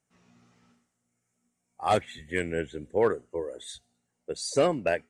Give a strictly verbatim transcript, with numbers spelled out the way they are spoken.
Oxygen is important for us, but some bacteria